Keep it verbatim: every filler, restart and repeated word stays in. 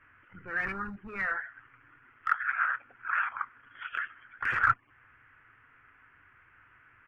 Is there anyone here?